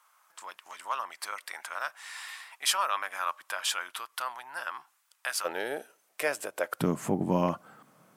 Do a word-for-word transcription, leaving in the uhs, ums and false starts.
vagy, vagy valami történt vele, és arra a megállapításra jutottam, hogy nem, ez a nő kezdetektől fogva